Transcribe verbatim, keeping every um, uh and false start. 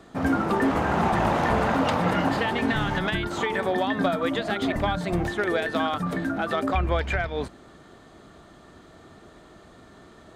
Standing now on the main street of Ovambo. We're just actually passing through as our as our convoy travels.